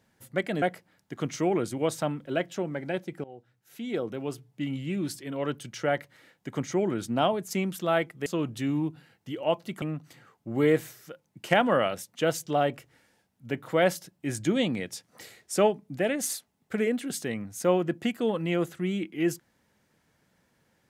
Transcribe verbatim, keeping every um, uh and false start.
mechanism back the controllers. There was some electromagnetical field that was being used in order to track the controllers. Now it seems like they also do the optical with cameras, just like the Quest is doing it. So that is pretty interesting. So the Pico Neo three is